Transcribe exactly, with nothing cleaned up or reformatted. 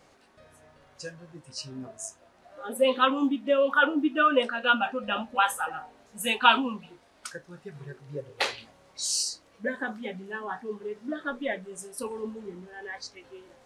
Kyandabye tekinnabusa. Nze nkalumbiddewo nkalumbiddewo ne nkagamba toddamu kwasala. Nze nkalumbi. Kati watya Black Beard wali? Black Beard naawe ate omuleti Black Beard nze nsobola omunnyonnyola n'akitegeera.